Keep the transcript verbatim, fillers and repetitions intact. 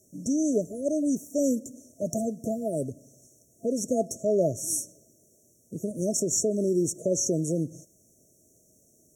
do? How do we think about God? What does God tell us? We can answer so many of these questions, and